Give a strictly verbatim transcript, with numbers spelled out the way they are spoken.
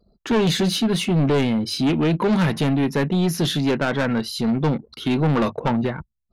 这一时期的训练演习为公海舰队在第一次世界大战的行动提供了框架。